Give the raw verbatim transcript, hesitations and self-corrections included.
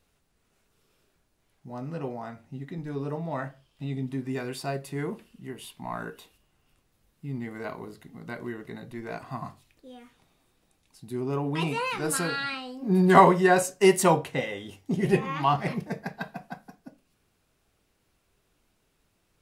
One little one. You can do a little more. And you can do the other side too. You're smart. You knew that was that we were gonna do that, huh? Yeah. So do a little wing. I didn't That's mind. A, no, yes, it's okay. You yeah. didn't mind.